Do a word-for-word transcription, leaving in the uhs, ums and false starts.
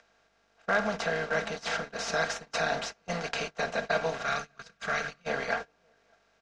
Fragmentary records from the Saxon times indicate that the Ebble Valley was a thriving area.